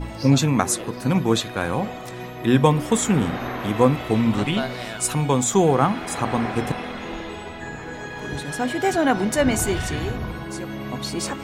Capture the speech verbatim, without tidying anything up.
공식 마스코트는 무엇일까요? 일 번 호순이, 이 번 곰돌이, 삼 번 수호랑, 사 번 베트. 보셔서 휴대전화 문자메시지 없이 샵